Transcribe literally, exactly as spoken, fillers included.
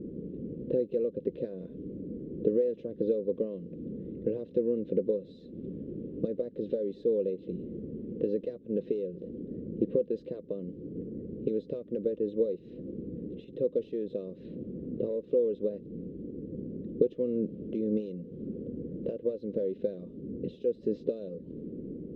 Take a look at the car. The rail track is overgrown. You'll have to run for the bus. My back is very sore lately. There's a gap in the field. He put this cap on. He was talking about his wife. She took her shoes off. The whole floor is wet. Which one do you mean? That wasn't very fair. It's just his style.